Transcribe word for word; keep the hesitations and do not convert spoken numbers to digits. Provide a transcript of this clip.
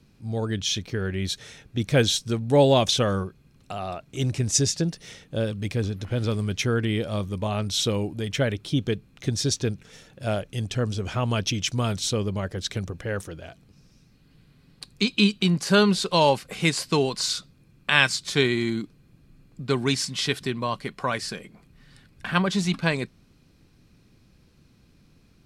mortgage securities because the roll-offs are uh, inconsistent uh, because it depends on the maturity of the bonds. So they try to keep it consistent uh, in terms of how much each month so the markets can prepare for that. In terms of his thoughts as to the recent shift in market pricing, how much is he paying